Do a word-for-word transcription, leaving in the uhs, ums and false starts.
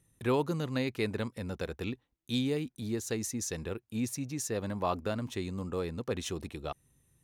രോഗനിർണയ കേന്ദ്രം എന്ന തരത്തിൽ E I E S I C centre ECG സേവനം വാഗ്ദാനം ചെയ്യുന്നുണ്ടോയെന്ന് പരിശോധിക്കുക.